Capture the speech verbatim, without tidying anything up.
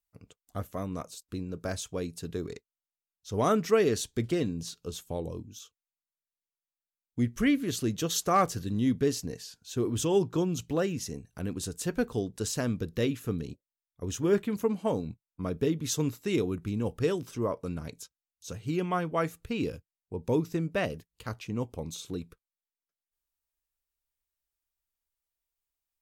I found that's been the best way to do it. So Andreas begins as follows. We'd previously just started a new business, so it was all guns blazing, and it was a typical December day for me. I was working from home, and my baby son Theo had been up ill throughout the night, so he and my wife Pia were both in bed catching up on sleep.